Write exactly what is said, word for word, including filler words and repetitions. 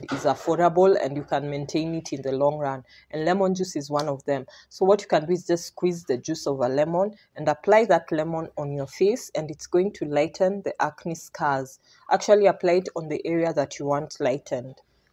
is affordable and you can maintain it in the long run, and lemon juice is one of them. So what you can do is just squeeze the juice of a lemon and apply that lemon on your face, and it's going to lighten the acne scars. Actually apply it on the area that you want lightened.